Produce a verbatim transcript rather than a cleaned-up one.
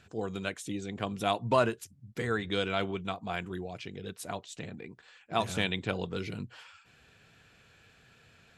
before the next season comes out, but it's very good and I would not mind rewatching it. It's outstanding, outstanding yeah. television.